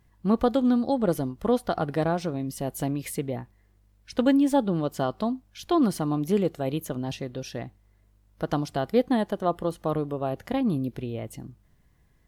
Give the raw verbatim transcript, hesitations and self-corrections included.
Мы подобным образом просто отгораживаемся от самих себя, чтобы не задумываться о том, что на самом деле творится в нашей душе, потому что ответ на этот вопрос порой бывает крайне неприятен.